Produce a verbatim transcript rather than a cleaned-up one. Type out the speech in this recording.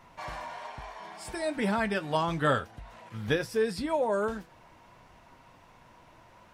Stand behind it longer. This is your